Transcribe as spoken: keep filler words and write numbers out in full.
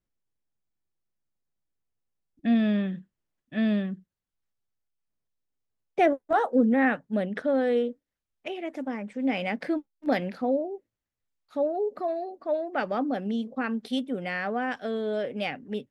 อืมอืมแต่ว่าอุ่นอ่ะเหมือนเคยเอ๊ะรัฐบาลชุดไหนนะคือเหมือนเขาเขาเขาเขาแบบว่าเหมือนมีความคิดอยู่นะว่าเออเนี่ยมี